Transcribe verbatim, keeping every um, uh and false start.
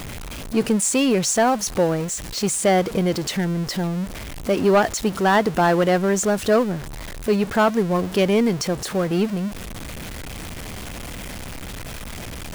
"You can see yourselves, boys," she said in a determined tone, "that you ought to be glad to buy whatever is left over, for you probably won't get in until toward evening."